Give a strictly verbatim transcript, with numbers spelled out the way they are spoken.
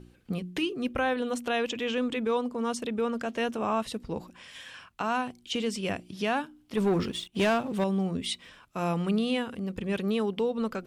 Не ты неправильно настраиваешь режим ребенка, у нас ребенок от этого, а все плохо. А через я. Я тревожусь, я волнуюсь. Мне, например, неудобно, как